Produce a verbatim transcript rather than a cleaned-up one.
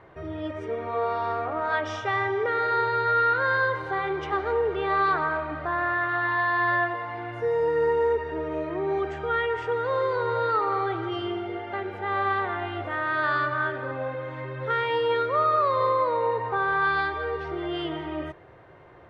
一座山呐，翻成两半，自古传说一半在大陆，还有半瓶。